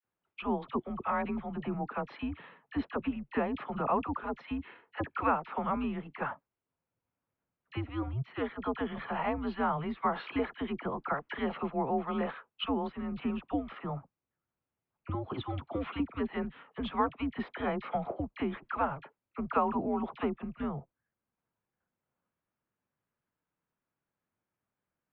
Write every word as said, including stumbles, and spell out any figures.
Zoals de ontaarding van de democratie, de stabiliteit van de autocratie, het kwaad van Amerika. Dit wil niet zeggen dat er een geheime zaal is waar slechteriken elkaar treffen voor overleg, zoals in een James Bond film. Nog is ons conflict met hen een zwart-witte strijd van goed tegen kwaad, een koude oorlog twee punt nul.